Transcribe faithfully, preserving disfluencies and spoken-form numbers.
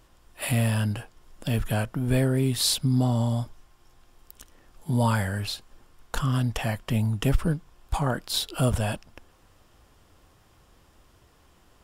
and they've got very small wires contacting different parts of that